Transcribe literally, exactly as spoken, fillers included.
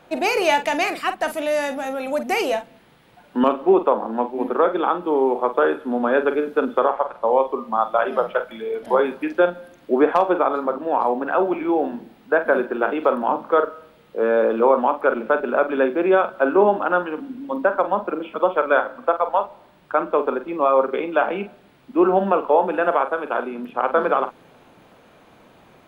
ليبيريا كمان حتى في الوديه. مظبوط طبعا مظبوط. الراجل عنده خصائص مميزه جدا بصراحه في التواصل مع اللعيبه بشكل كويس جدا، وبيحافظ على المجموعه. ومن اول يوم دخلت اللعيبه المعسكر اللي هو المعسكر اللي فات اللي قبل ليبيريا، قال لهم انا منتخب مصر مش حداشر لاعب، منتخب مصر خمسة وثلاثين او أربعين لعيب، دول هم القوام اللي انا بعتمد عليه، مش هعتمد على